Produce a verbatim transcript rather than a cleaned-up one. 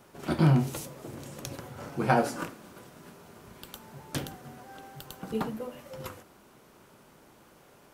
We have... You can go ahead.